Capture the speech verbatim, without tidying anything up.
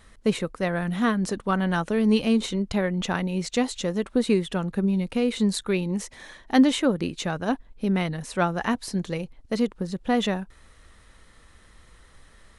They shook their own hands at one another in the ancient Terran Chinese gesture that was used on communication screens, and assured each other, Jimenez rather absently, that it was a pleasure.